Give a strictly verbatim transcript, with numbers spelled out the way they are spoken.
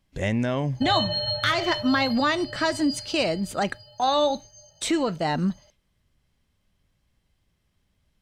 Ben, though? No, I've my one cousin's kids, like all two of them,